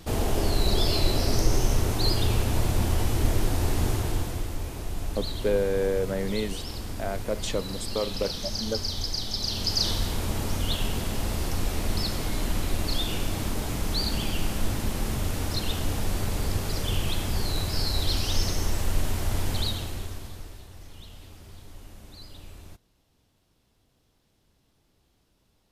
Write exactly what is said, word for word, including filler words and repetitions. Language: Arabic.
حط مايونيز، كاتشب، مستردة،